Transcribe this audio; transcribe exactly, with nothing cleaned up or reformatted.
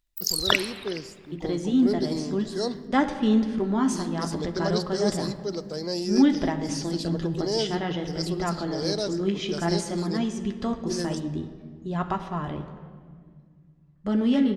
îi trezi interesul, dat fiind frumoasa iapă pe care o călărea, mult prea de soi pentru împățișarea jertfelită a călărețului și care semăna izbitor cu Saidi, iapa farei. Bănuielile